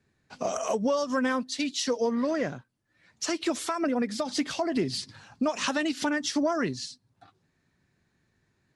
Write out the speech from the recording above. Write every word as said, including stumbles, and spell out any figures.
a world-renowned teacher or lawyer. Take your family on exotic holidays, not have any financial worries.